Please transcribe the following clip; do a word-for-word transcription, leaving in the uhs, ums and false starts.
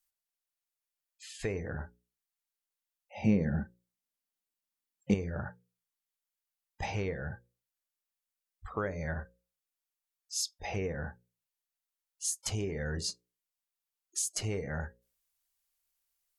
fair, hair, air, pair, prayer, spare, stairs, stare.